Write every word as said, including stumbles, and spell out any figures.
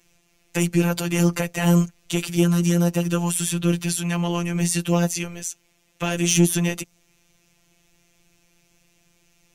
Taip yra todėl, kad ten kiekvieną dieną tekdavo susidurti su nemaloniomis situacijomis. Pavyzdžiui, su netik...